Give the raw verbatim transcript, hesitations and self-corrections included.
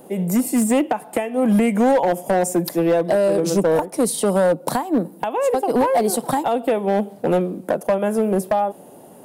est diffusée par Canaux Lego en France, cette série. Euh, je crois que sur euh, Prime. Ah ouais, je crois que, Prime ouais, elle est sur Prime. Ah, ok, bon, on n'aime pas trop Amazon, mais c'est pas grave.